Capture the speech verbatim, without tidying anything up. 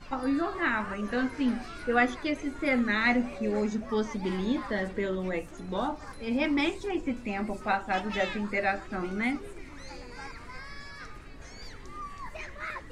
e jogava. Então, assim, eu acho que esse cenário que hoje possibilita pelo Xbox remete a esse tempo passado dessa interação, né?